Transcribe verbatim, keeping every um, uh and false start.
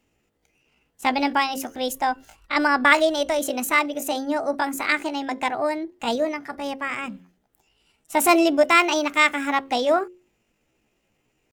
Sabi ng Panginoong Jesucristo, ang mga bagay na ito ay sinasabi ko sa inyo upang sa akin ay magkaroon kayo ng kapayapaan. Sa sanlibutan ay nakakaharap kayo